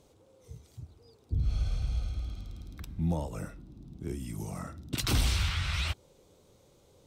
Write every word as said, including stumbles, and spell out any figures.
Mahler, there you are.